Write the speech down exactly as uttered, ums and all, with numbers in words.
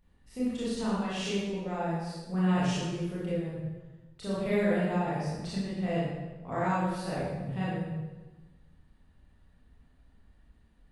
Think just how my shape will rise when I shall be forgiven, till hair and eyes and timid head are out of sight in heaven.